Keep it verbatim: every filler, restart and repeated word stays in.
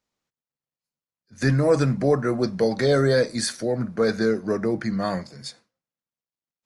The northern border with Bulgaria is formed by the Rhodope Mountains.